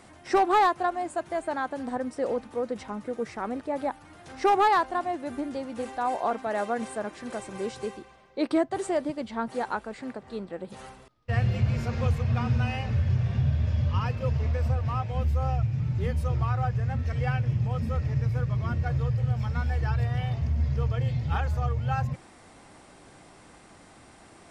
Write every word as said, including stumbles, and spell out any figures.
शोभा यात्रा में सत्य सनातन धर्म से ओतप्रोत झांकियों को शामिल किया गया। शोभा यात्रा में विभिन्न देवी देवताओं और पर्यावरण संरक्षण का संदेश देती इकहत्तर से अधिक झांकियां आकर्षण का केंद्र रही। जयंती की सबको शुभकामनाएं। आज जो खेतेश्वर महामहोत्सव एक सौ बारहवां जन्म कल्याण महोत्सव खेतेश्वर भगवान का जोधपुर में मनाने जा रहे हैं, जो बड़ी हर्ष और उल्लास